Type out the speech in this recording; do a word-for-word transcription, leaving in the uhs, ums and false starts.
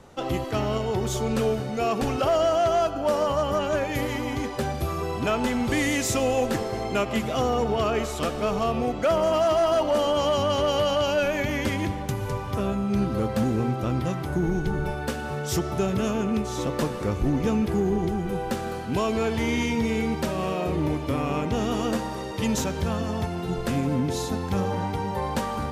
Ikaw sunog nga hulagway, nangimbisog nakig-away sa kahamugaway. Tanlag mo ang tanlag ko, sukdanan sa pagkahuyang ko, mga linging pangutana, kinsa ka o kinsa ka.